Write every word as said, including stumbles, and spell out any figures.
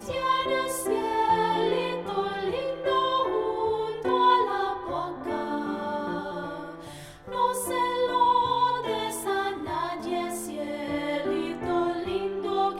家的血里多领导多la boca no se lo desana cielito lindo